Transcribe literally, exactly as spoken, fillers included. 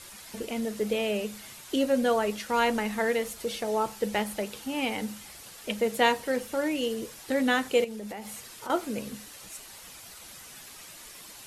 At the end of the day, even though I try my hardest to show up the best I can, if it's after three, they're not getting the best of me.